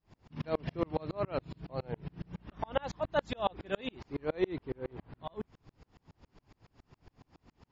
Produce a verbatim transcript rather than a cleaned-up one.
دکتر بازار است خانه. خانه از خودت یا کرایی است؟ کرایی کرایی.